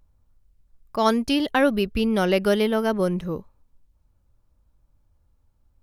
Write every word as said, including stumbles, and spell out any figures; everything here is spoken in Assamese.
কণতিল আৰু বিপিন নলে গলে লগা বন্ধু